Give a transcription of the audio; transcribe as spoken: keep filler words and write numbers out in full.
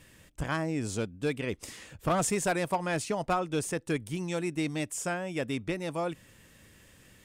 treize degrés. Francis, à l'information, on parle de cette guignolée des médecins. Il y a des bénévoles